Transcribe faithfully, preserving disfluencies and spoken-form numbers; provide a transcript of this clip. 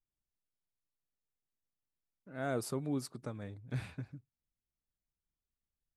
Ah, eu sou músico também.